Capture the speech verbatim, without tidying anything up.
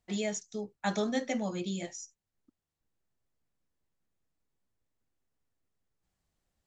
harías tú? ¿A dónde te moverías?